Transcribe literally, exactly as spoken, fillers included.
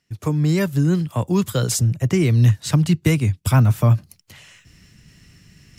på mere viden og udbredelsen af det emne, som de begge brænder for.